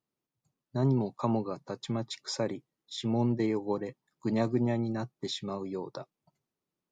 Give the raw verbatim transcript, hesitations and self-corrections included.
何もかもがたちまち腐り、指紋で汚れ、ぐにゃぐにゃになってしまうようだ。